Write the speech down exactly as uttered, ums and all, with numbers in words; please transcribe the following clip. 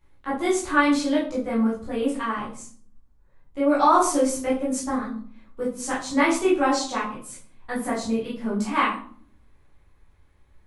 At this time she looked at them with pleased eyes. They were all so spick and span, with such nicely brushed jackets and such neatly combed hair.